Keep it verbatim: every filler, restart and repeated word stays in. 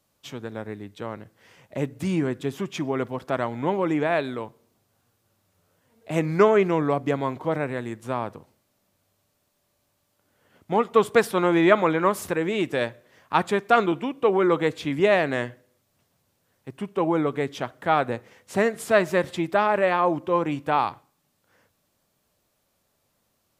della religione. E Dio e Gesù ci vuole portare a un nuovo livello e noi non lo abbiamo ancora realizzato. Molto spesso noi viviamo le nostre vite accettando tutto quello che ci viene e tutto quello che ci accade senza esercitare autorità.